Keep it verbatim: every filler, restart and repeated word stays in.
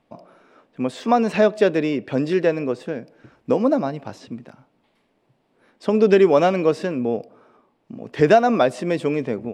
정말 수많은 사역자들이 변질되는 것을 너무나 많이 봤습니다. 성도들이 원하는 것은 뭐, 뭐 대단한 말씀의 종이 되고